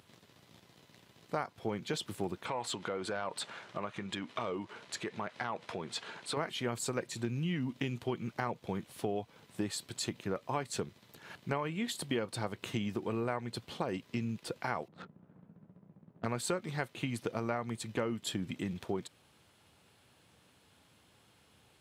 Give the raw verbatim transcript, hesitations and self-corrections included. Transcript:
that point just before the castle goes out, and I can do O to get my out point. So actually I've selected a new in point and out point for this particular item. Now I used to be able to have a key that would allow me to play in to out, and I certainly have keys that allow me to go to the in point